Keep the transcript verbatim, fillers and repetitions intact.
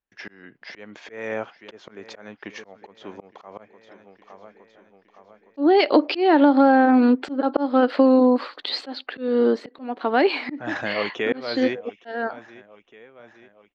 tu, tu aimes faire, quels sont les challenges que tu rencontres souvent au travail. Ouais, OK, alors, hem, tout d'abord, heu, faut faut que tu saches que c'est quoi mon travail. Ok, Moi, je suis, vas-y. heu